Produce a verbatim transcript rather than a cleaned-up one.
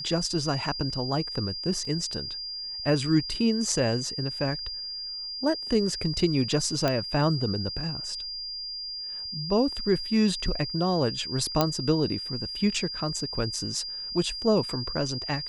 just as I happen to like them at this instant. As routine says, in effect, let things continue just as I have found them in the past. Both refuse to acknowledge responsibility for the future consequences which flow from present action.